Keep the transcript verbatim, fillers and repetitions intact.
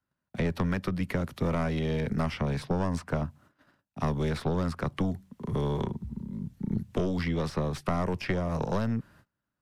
a je to metodika, ktorá je naša, je slovanská, alebo je slovenská tu, e, používa sa stáročia, len